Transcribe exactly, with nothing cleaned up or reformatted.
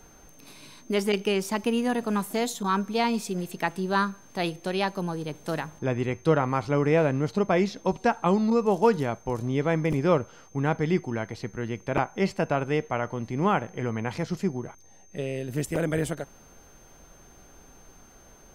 desde que se ha querido reconocer su amplia y significativa trayectoria como directora. La directora más laureada en nuestro país opta a un nuevo Goya por Nieva en Benidorm, una película que se proyectará esta tarde para continuar el homenaje a su figura. El festival en varias ocasiones